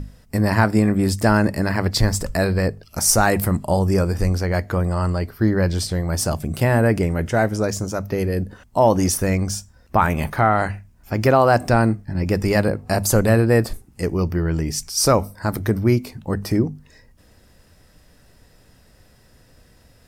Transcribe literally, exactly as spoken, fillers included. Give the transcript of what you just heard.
and I have the interviews done and I have a chance to edit it aside from all the other things I got going on, like re-registering myself in Canada, getting my driver's license updated, all these things, buying a car. If I get all that done and I get the edit episode edited, it will be released. So have a good week or two.